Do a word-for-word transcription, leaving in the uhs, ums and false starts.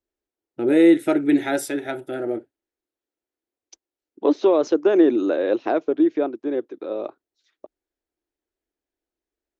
طب ايه الفرق بين الحياه الصعيديه والحياه في القاهره بقى؟ بص، هو صدقني ال- الحياة في الريف يعني الدنيا بتبقى